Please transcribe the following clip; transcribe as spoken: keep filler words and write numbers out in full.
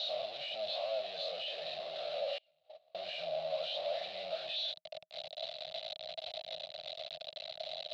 Solution is highly associated with reduction. Solution will most likely increase.